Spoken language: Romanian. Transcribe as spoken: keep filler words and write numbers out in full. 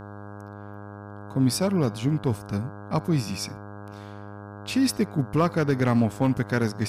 Comisarul adjunct oftă, apoi zise: ce este cu placa de gramofon pe care ați găsit